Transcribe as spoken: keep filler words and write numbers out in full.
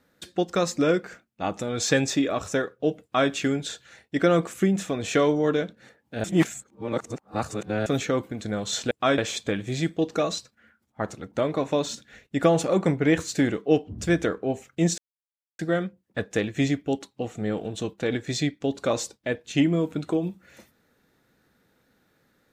podcast leuk? Laat een recensie achter op iTunes. Je kan ook vriend van de show worden. Uh, van show punt n l slash televisiepodcast. Hartelijk dank alvast. Je kan ons ook een bericht sturen op Twitter of Instagram. at televisiepod of mail ons op televisiepodcast at gmail punt com.